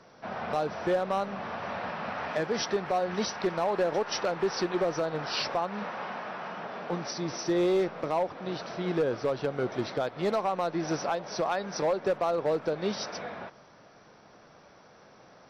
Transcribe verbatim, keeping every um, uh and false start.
Ralf Beermann erwischt den Ball nicht genau, der rutscht ein bisschen über seinen Spann. Und Cissé braucht nicht viele solcher Möglichkeiten. Hier noch einmal dieses eins zu eins. Rollt der Ball, rollt er nicht.